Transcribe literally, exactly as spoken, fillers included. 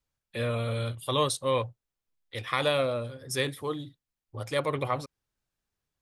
آه خلاص اه، الحالة زي الفل، وهتلاقيها برضه حافظة